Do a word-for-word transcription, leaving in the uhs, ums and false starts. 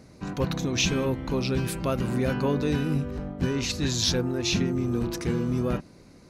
Potknął się o korzeń, wpadł w jagody. Myśl, drzemnę się minutkę, miła